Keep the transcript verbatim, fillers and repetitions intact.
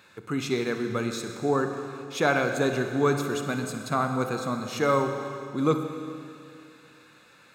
Appreciate everybody's support. Shout out Zedric Woods for spending some time with us on the show. We look